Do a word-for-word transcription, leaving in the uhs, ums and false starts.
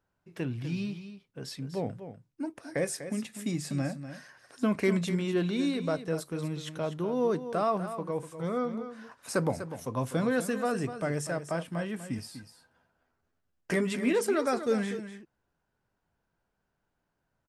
ali, assim, bom, não parece muito difícil, né? Fazer um creme de milho ali, bater as coisas no liquidificador e tal, refogar o frango. Você, bom, refogar o frango eu já sei fazer, que parece a parte mais difícil. Creme de milho é você jogar as coisas no